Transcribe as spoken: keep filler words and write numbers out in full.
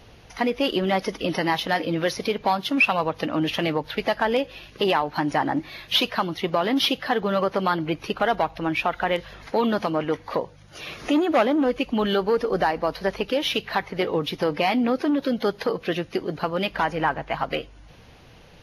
রাজধানীতে United international ইউনিভার্সিটির পঞ্চম সমাবর্তন অনুষ্ঠানে বক্তৃতাকালে এই আহ্বান জানান। শিক্ষামন্ত্রী বলেন, শিক্ষার গুণগত মান বৃদ্ধি করা বর্তমান সরকারের অন্যতম লক্ষ্য। তিনি বলেন, নৈতিক মূল্যবোধ ও দায়বদ্ধতা থেকে শিক্ষার্থীদের অর্জিত জ্ঞান নতুন নতুন তথ্য ও প্রযুক্তি উদ্ভাবনে কাজে লাগাতে হবে।